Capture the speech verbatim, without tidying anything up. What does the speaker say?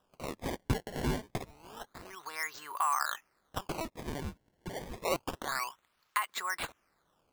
Where you are. At George.